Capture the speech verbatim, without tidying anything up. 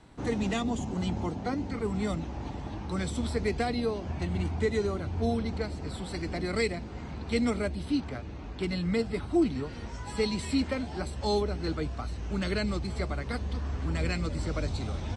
Terminamos una importante reunión con el subsecretario del Ministerio de Obras Públicas, el subsecretario Herrera, quien nos ratifica que en el mes de julio se licitan las obras del bypass. Una gran noticia para Castro, una gran noticia para Chiloé.